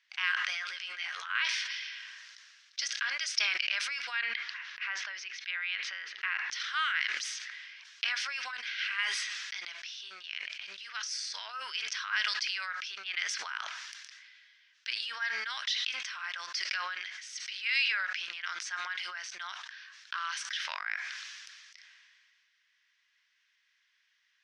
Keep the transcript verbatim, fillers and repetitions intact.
out there living their life. Just understand everyone has those experiences at times. Everyone has an opinion, and you are so entitled to your opinion as well. But you are not entitled to go and spew your opinion on someone who has not asked for it.